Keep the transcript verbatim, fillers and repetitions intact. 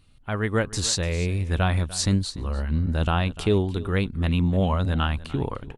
I regret to say that I have since learned that I killed a great many more than I cured.